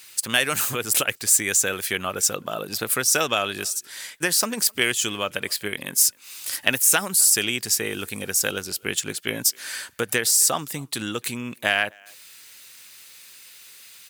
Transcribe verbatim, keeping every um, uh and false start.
To me, I don't know what it's like to see a cell if you're not a cell biologist, but for a cell biologist, there's something spiritual about that experience. And it sounds silly to say looking at a cell as a spiritual experience, but there's something to looking at